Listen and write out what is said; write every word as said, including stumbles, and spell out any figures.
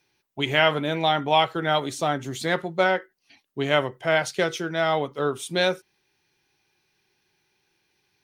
We have an inline blocker now. We signed Drew Sample back. We have a pass catcher now with Irv Smith.